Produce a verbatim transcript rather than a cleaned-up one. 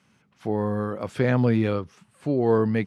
For a family of four, make